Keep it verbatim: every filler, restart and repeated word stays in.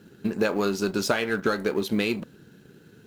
that was a designer drug that was made